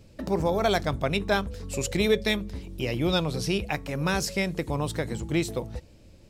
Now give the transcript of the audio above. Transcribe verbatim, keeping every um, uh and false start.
Por favor, a la campanita, suscríbete y ayúdanos así a que más gente conozca a Jesucristo.